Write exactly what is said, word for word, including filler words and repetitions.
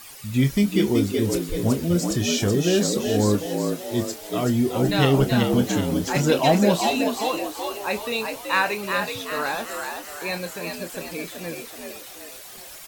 Do you think it was it's pointless to show this, or it's are you okay no, with them butchering this? Because it almost. I think adding the stress and this anticipation is